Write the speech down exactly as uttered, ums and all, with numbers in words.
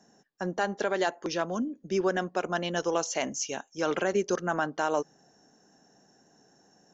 En tan treballat pujar amunt, viuen en permanent adolescència, i el rèdit ornamental el